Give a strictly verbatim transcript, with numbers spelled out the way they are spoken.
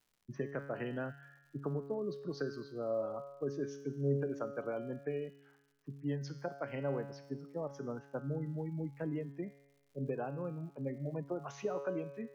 de Cartagena, y como todos los procesos, uh, pues es, es muy interesante. Realmente, si pienso en Cartagena, bueno, si pienso que Barcelona está muy, muy, muy caliente en verano, en un, en un momento demasiado caliente,